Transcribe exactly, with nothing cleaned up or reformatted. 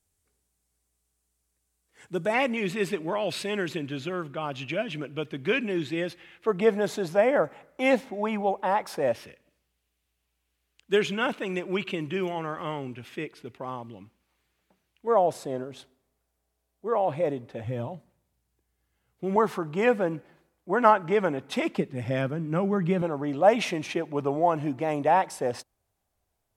The bad news is that we're all sinners and deserve God's judgment, but the good news is forgiveness is there if we will access it. There's nothing that we can do on our own to fix the problem. We're all sinners. We're all headed to hell. When we're forgiven, we're not given a ticket to heaven. No, we're given a relationship with the one who gained access.